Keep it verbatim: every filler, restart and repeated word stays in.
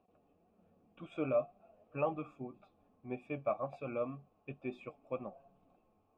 Tout cela, plein de fautes, mais fait par un seul homme, était surprenant.